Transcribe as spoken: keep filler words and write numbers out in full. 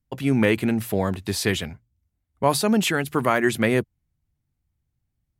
help you make an informed decision. While some insurance providers may